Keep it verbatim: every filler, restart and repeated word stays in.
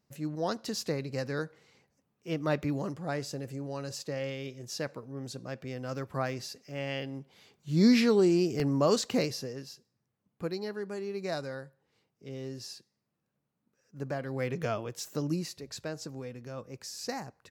If you want to stay together, it might be one price. And if you want to stay in separate rooms, it might be another price. And usually, in most cases, putting everybody together is the better way to go. It's the least expensive way to go, except